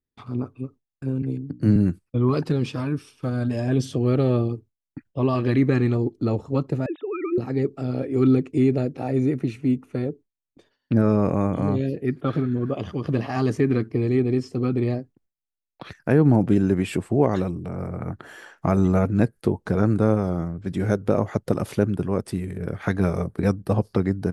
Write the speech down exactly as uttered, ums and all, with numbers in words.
لا لا يعني امم. الوقت انا مش عارف، آه، العيال الصغيره طلعه غريبه يعني. لو لو خبطت في عيل صغير ولا حاجه يبقى يقول لك ايه ده، انت عايز يقفش فيك، فاهم؟ اه اه اه. إيه، انت واخد الموضوع، واخد الحياه على صدرك كده ليه؟ ده لسه بدري يعني. ايوه، ما هو بي- اللي بيشوفوه على ال على النت والكلام ده، فيديوهات بقى وحتى الافلام دلوقتي، حاجه بجد هابطه جدا